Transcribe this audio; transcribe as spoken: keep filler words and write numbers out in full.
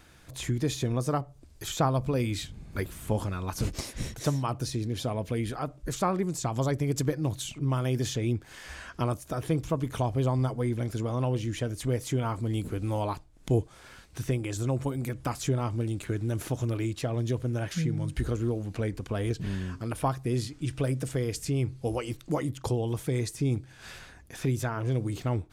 To this similar to that. If Salah plays, like, fucking hell, that's a, that's a mad decision if Salah plays. If Salah even travels, I think it's a bit nuts. Mane the same. And I, I think probably Klopp is on that wavelength as well. And as you said, it's worth two and a half million quid and all that. But the thing is, there's no point in get that two and a half million quid and then fucking the league challenge up in the next mm. few months because we've overplayed the players. Mm. And the fact is, he's played the first team, or what you what you'd call the first team, three times in a week now.